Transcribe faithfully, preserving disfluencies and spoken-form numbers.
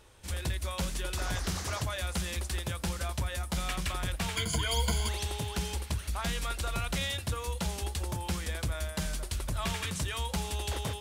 Well, lick out your line. But a fire sixteen, you could have fire combine. Oh, it's you. I'm on